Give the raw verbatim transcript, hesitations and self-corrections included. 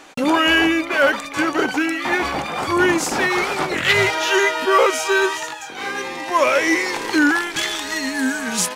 Brain activity increasing, aging process by